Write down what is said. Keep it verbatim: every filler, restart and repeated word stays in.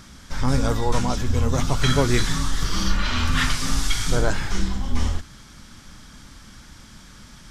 I think overall I might have been a wrap up in volume, but uh,